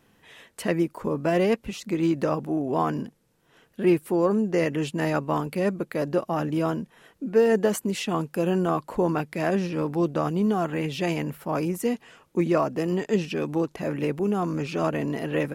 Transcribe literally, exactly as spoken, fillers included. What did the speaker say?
تاوی کوبره پشتگری دابووان. ریفورم در لجنه بانکه بکه دو آلیان به دست نشان کرنا کومکه جبو دانینا ریجین فایزه و یادن جبو تولیبونا مجارن ریو